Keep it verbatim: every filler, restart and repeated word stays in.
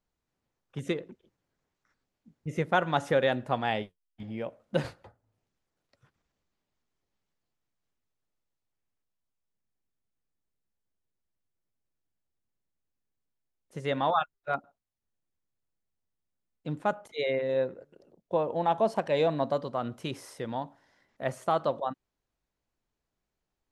Chi si, chi si ferma si orienta meglio. Sì, sì, ma guarda, infatti eh, co- una cosa che io ho notato tantissimo è stato quando